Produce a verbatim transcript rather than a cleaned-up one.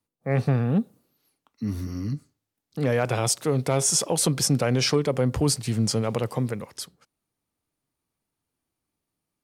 Mhm. Mhm. Ja, ja, da hast du, das ist auch so ein bisschen deine Schuld, aber im positiven Sinne, aber da kommen wir noch zu.